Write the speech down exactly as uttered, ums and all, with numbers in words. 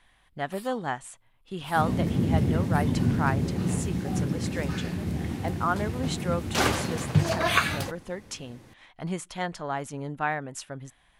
Nevertheless, he held that he had no right to pry into the secrets of a stranger, and honorably strove to dismiss the temper of number thirteen and his tantalizing environments from his